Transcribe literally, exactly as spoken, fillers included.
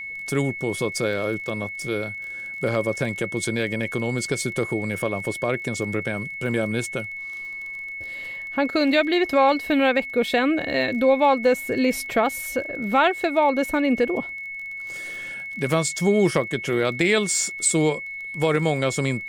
tror på så att säga, utan att eh, behöva tänka på sin egen ekonomiska situation ifall han får sparken som premiär, premiärminister. Han kunde ju ha blivit vald för några veckor sedan. Då valdes Liz Truss. Varför valdes han inte då? Det fanns två orsaker tror jag. Dels så var det många som inte